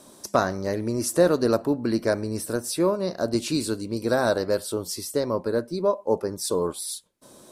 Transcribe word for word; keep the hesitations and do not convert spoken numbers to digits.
In Spagna il Ministero della Pubblica Amministrazione ha deciso di migrare verso un sistema operativo open source.